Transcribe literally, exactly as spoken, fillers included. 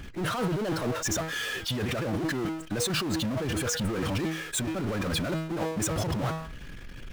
Une phrase de Donald Trump, c'est ça, qui a déclaré en gros que la seule chose qui l'empêche de faire ce qu'il veut à l'étranger, ce n'est pas le droit international, non, mais sa propre morale.